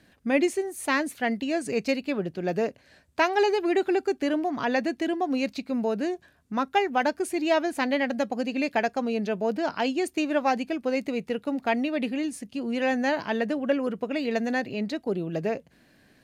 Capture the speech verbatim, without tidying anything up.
Medicine chance Frontiers எச்சரிக்கை விடுத்துள்ளது. தங்களது வீடுகளுக்கு திரும்பும் அல்லது திரும்ப முயற்சிக்கும் போது மக்கள் வடக்கு சிரியாவில் சண்டை நடந்த பகுதிகளை கடக்க முயன்றபோது ஐஎஸ் தீவிரவாதிகள் புதைத்து வைத்திருக்கும் கன்னிவெடிகளில் சிக்கி உயிரிழந்தனர் அல்லது உடல் உறுப்புகளை இழந்தனர் என்று கூறியுள்ளது.